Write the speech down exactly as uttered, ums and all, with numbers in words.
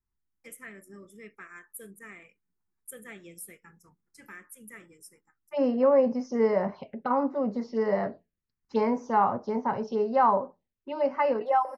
切菜了之后，我就会把它浸在浸在盐水当中，就把它浸在盐水当中。对，因为就是帮助就是减少减少一些药，因为它有药物